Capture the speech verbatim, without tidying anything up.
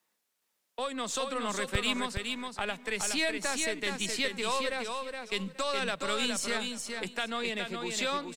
Hoy nosotros, Hoy nosotros nos, referimos nos referimos a las trescientas setenta y siete obras que en toda, en la, toda provincia la provincia están hoy en ejecución,